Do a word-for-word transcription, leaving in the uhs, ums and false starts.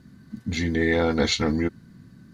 Guinea National Museum